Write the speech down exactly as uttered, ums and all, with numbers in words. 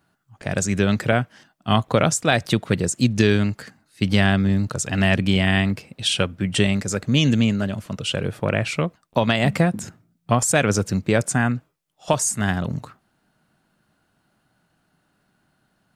akár az időnkre, akkor azt látjuk, hogy az időnk, figyelmünk, az energiánk és a büdzsénk, ezek mind-mind nagyon fontos erőforrások, amelyeket a szervezetünk piacán használunk.